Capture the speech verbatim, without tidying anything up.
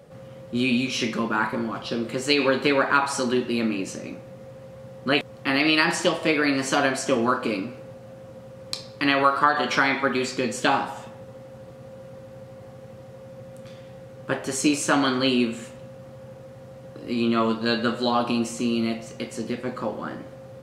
You you should go back and watch them because they were they were absolutely amazing. Like, and I mean, I'm still figuring this out. I'm still working, and I work hard to try and produce good stuff. But to see someone leave, you know, the the vlogging scene, it's it's a difficult one.